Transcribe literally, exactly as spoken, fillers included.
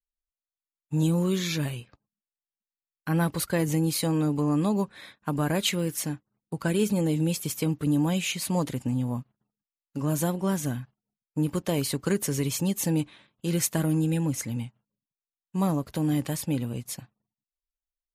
«Не уезжай». Она опускает занесенную было ногу, оборачивается, укоризненно и вместе с тем понимающе смотрит на него. Глаза в глаза, не пытаясь укрыться за ресницами или сторонними мыслями. Мало кто на это осмеливается.